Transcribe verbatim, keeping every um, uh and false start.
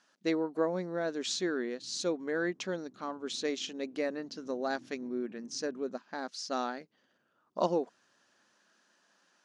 They were growing rather serious, so Mary turned the conversation again into the laughing mood and said with a half sigh, "Oh,